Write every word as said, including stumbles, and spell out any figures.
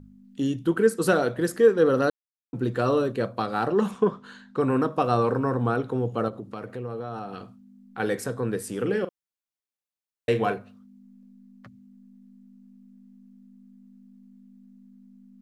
¿Y tú crees, o sea, crees que de verdad es complicado de que apagarlo con un apagador normal como para ocupar que lo haga Alexa con decirle o da igual?